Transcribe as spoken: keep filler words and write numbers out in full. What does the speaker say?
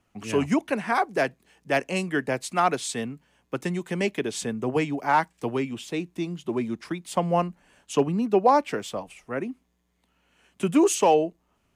Yeah. So you can have that that anger that's not a sin, but then you can make it a sin. The way you act, the way you say things, the way you treat someone. So we need to watch ourselves. Ready? To do so,